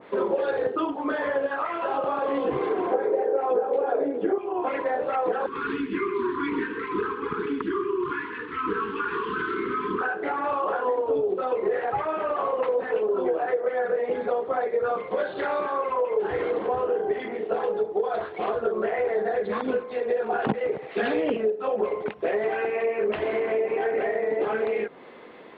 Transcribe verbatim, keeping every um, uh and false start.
The boy is Superman and nobody you. Nobody you. Nobody you. Nobody you. Let's go. So yeah. Oh. Hey, Reverend, he gon' break it up for sure. I ain't wanna be me, soldier boy. I'm the man. Have you looking at my dick? That is over. Damn, man.